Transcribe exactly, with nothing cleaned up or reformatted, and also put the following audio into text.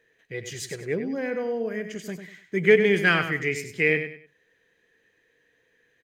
It's just going to be a little interesting. The good news now, if you're Jason Kidd,